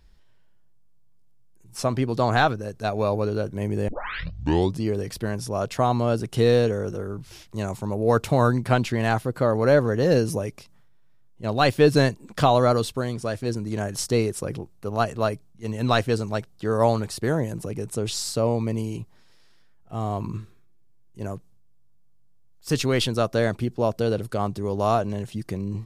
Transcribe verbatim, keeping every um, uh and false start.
some people don't have it that, that well, whether that maybe they or they experienced a lot of trauma as a kid, or they're, you know, from a war-torn country in Africa or whatever it is. Like, you know, life isn't Colorado Springs, life isn't the United States. Like the light, like in, in life isn't like your own experience. Like it's, there's so many, um, you know, situations out there and people out there that have gone through a lot. And then if you can